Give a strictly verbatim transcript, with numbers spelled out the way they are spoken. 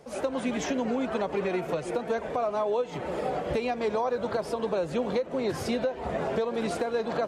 Estamos investindo muito na primeira infância, tanto é que o Paraná hoje tem a melhor educação do Brasil, reconhecida pelo Ministério da Educação.